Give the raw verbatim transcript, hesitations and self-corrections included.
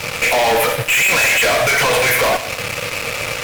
of G major because we've got